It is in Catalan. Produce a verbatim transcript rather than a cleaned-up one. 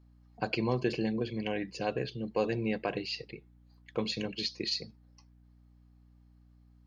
Aquí moltes llengües minoritzades no poden ni aparèixer-hi, com si no existissin.